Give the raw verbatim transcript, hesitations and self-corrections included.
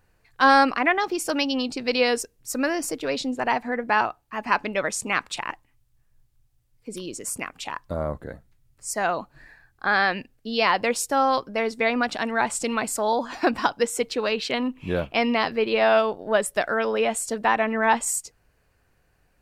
Um, I don't know if he's still making YouTube videos. Some of the situations that I've heard about have happened over Snapchat because he uses Snapchat. Oh, okay. So, um, yeah, there's still, there's very much unrest in my soul about this situation. Yeah. And that video was the earliest of that unrest.